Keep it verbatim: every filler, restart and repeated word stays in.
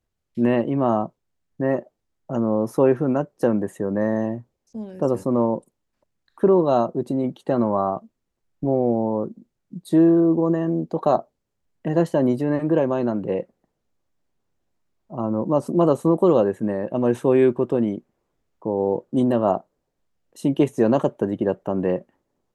ね、今、ね、あの、そういう風になっちゃうんですよね。ただそうなんですよ。その、黒がうちに来たのは、もうじゅうごねんとか、下手したらにじゅうねんぐらい前なんで、あの、まあ、そまだその頃はですね、あまりそういうことに、こう、みんなが神経質じゃなかった時期だったんで、